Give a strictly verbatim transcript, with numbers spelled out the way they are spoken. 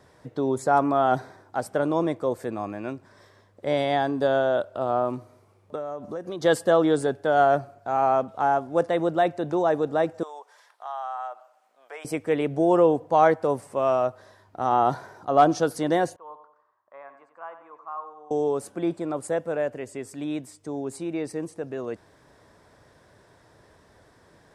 to some uh, astronomical phenomenon. And uh, um, uh, let me just tell you that uh, uh, uh, what I would like to do, I would like to uh, basically borrow part of uh, uh, Alain Chastinet's talk and describe you how splitting of separatrices leads to serious instability.